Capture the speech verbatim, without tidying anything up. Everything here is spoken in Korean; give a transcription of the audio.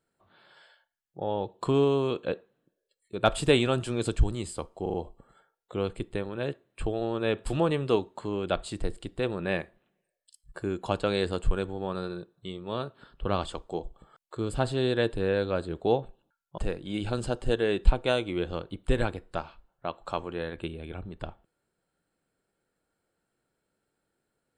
어, 그 납치된 인원 중에서 존이 있었고, 그렇기 때문에 존의 부모님도 그 납치됐기 때문에 그 과정에서 존의 부모님은 돌아가셨고, 그 사실에 대해 가지고 이 현 사태를 타개하기 위해서 입대를 하겠다라고 가브리엘에게 이야기를 합니다.